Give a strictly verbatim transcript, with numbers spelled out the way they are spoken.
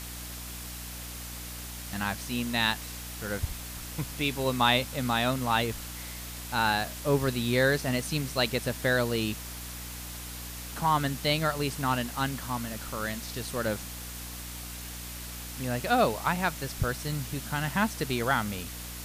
And I've seen that sort of people in my in my own life uh, over the years, and it seems like it's a fairly common thing, or at least not an uncommon occurrence, to sort of be like, oh, I have this person who kind of has to be around me